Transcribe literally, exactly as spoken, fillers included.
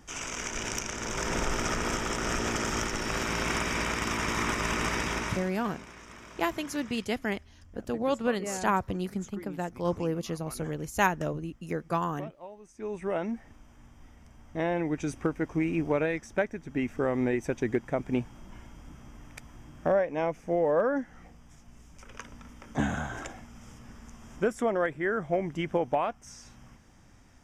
carry on. Yeah, things would be different, but the world wouldn't yeah. stop, and you can think of that globally, which is also really sad, though. You're gone. But all the seals run, and which is perfectly what I expected to be from a, such a good company. All right, now for this one right here, Home Depot bots.